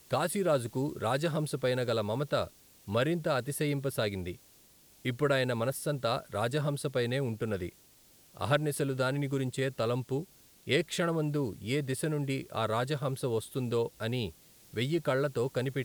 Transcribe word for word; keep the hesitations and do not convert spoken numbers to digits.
కాశీరాజుకు రాజహంసపైన గల మమత మరింత అతిశయింపసాగింది. ఇప్పుడాయన మనస్సంతా రాజహంసపైనే ఉంటున్నది. అహర్నిశలు దానిని గురించే తలంపు. ఏ క్షణమందు ఏ దిశనుండి ఆ రాజహంస వస్తుందో అని వెయ్యికళ్ళతో కనిపెట్టి